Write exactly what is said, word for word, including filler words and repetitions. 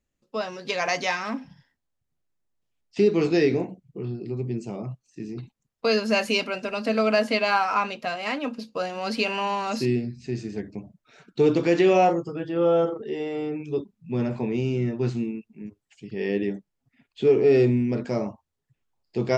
Podemos llegar allá. Sí, por eso te digo, por eso es lo que pensaba. Sí, sí. Pues, o sea, si de pronto no se logra hacer a, a mitad de año, pues podemos irnos. Sí, sí, sí, exacto. Toca, toca llevar, toca llevar eh, lo- buena comida, pues un, un refrigerio, su- eh, mercado. Toca